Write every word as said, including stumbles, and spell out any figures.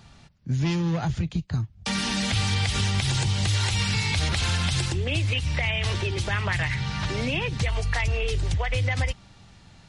V O Africa. Music time in Bambara. Ne jamukanye voix de l'Amérique.